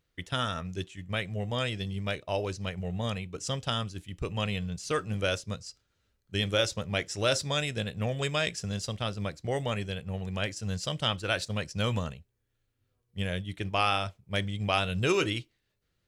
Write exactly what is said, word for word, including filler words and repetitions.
time that you'd make more money, then you make always make more money. But sometimes if you put money in certain investments, the investment makes less money than it normally makes, and then sometimes it makes more money than it normally makes, and then sometimes it actually makes no money. You know, you can buy, maybe you can buy an annuity